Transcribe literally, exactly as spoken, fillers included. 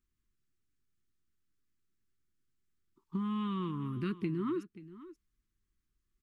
はあ、だってな、